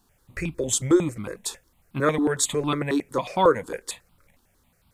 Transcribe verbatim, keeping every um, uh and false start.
people's movement. In other words, to eliminate the heart of it.